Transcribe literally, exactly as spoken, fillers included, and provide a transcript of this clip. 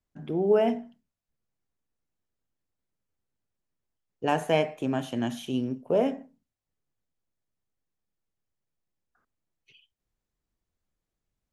due, la settima ce n'ha cinque,